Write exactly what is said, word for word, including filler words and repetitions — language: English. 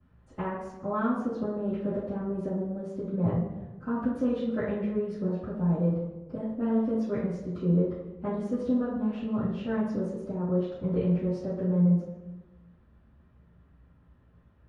Acts, allowances were made for the families of enlisted men, compensation for injuries was provided, death benefits were instituted, and a system of national insurance was established in the interest of the men in